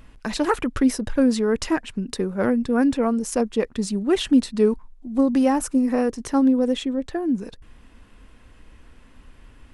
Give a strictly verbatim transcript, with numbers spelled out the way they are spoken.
I shall have to presuppose your attachment to her, and to enter on the subject as you wish me to do will be asking her to tell me whether she returns it.